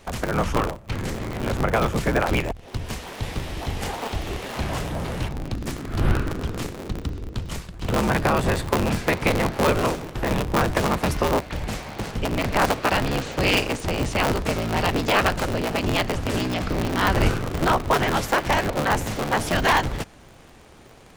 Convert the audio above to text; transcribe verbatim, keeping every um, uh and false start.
Pero no solo. En los mercados sucede la vida. Los mercados es como un pequeño pueblo en el cual te conoces todo. El mercado para mí fue ese, ese algo que me maravillaba cuando yo venía desde niña con mi madre. No podemos sacar una, una ciudad